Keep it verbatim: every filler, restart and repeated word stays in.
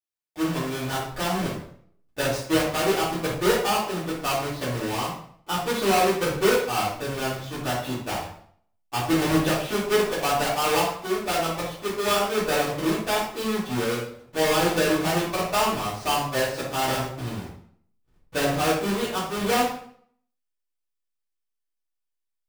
Aku mengingat kamu, dan setiap kali aku berdoa untuk kamu semua, aku selalu berdoa dengan sukacita. Aku mengucap syukur kepada Allahku karena persekutuanmu dalam berita Injil, mulai dari hari pertama sampai sekarang ini. Dan hal ini aku yakin